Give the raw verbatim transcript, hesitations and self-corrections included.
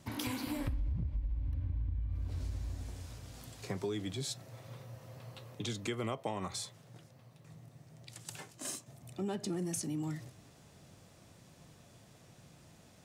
Can't believe you just, you just given up on us. I'm not doing this anymore.